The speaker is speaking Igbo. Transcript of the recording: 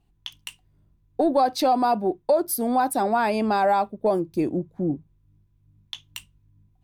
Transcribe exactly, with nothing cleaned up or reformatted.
Ụgwọ Chioma bụ otu nwata nwaanyị maara akwụkwọ nke ukwuu.